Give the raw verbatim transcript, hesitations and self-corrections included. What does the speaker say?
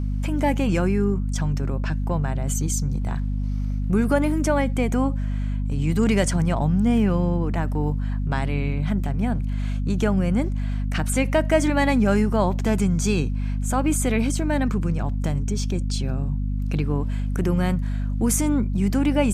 생각의 여유 정도로 바꿔 말할 수 있습니다. 물건을 흥정할 때도 유도리가 전혀 없네요 라고 말을 한다면 이 경우에는 값을 깎아줄 만한 여유가 없다든지 서비스를 해줄 만한 부분이 없다는 뜻이겠죠. 그리고 그동안 옷은 유도리가